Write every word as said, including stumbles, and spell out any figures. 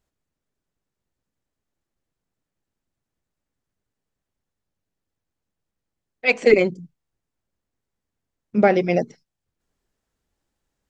Excelente. Vale, mírate.